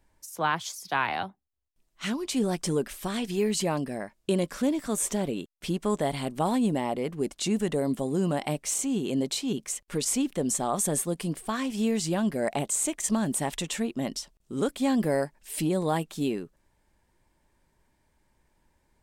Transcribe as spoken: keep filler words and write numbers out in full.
slash style. How would you like to look five years younger? In a clinical study, people that had volume added with Juvederm Voluma X C in the cheeks perceived themselves as looking five years younger at six months after treatment. Look younger, feel like you.